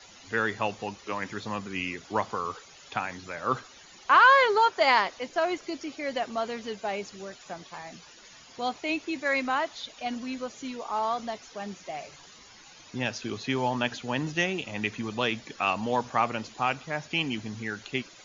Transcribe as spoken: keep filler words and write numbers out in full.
very helpful going through some of the rougher times there. I love that. It's always good to hear that mother's advice works sometimes. Well, thank you very much, and we will see you all next Wednesday. Yes, we will see you all next Wednesday, and if you would like uh, more Providence podcasting, you can hear Kate